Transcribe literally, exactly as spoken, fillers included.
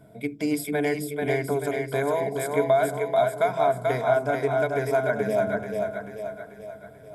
कि तीस minute late हो सकते हो, उसके बाद आपका हाफ डे आधा दिन का पैसा कट जाएगा।